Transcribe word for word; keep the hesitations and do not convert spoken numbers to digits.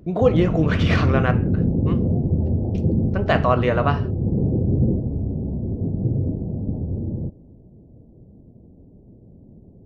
มึงพูดอย่างนี้กูมากี่ครั้งแล้วนัทตั้งแต่ตอนเรียนแล้วปะ